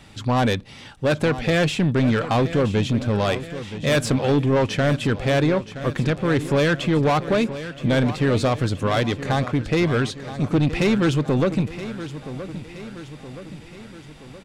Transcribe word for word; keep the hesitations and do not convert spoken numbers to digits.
wanted. Let their passion bring your outdoor vision to life. Add some old world charm to your patio or contemporary flair to your walkway. United Materials offers a variety of concrete pavers, including pavers with the look and